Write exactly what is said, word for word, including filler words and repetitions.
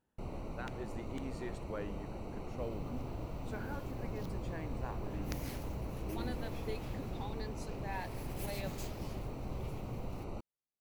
That is the easiest way you can control them. So how do you begin to change that with ease? One of the big components of that way of